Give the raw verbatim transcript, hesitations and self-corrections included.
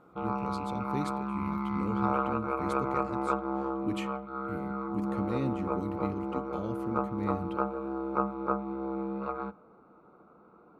your presence on Facebook. You have to know how to do Facebook ads, which, you know, with command, you're going to be able to do all from command.